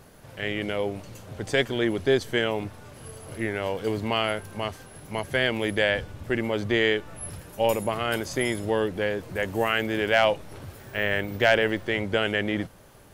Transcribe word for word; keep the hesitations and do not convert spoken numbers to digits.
And, you know, particularly with this film, you know, it was my, my, my family that pretty much did all the behind the scenes work that, that grinded it out and got everything done that needed.